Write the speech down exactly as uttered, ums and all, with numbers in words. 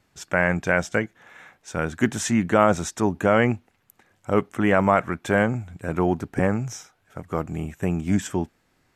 It's fantastic. So it's good to see you guys are still going. Hopefully I might return. That all depends if I've got anything useful